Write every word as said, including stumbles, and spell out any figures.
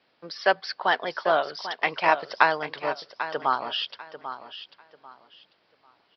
subsequently closed, and Cabot's Island was demolished. demolished. demolished.